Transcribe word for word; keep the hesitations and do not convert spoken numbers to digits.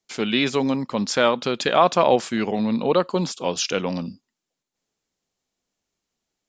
für Lesungen, Konzerte, Theateraufführungen oder Kunstausstellungen.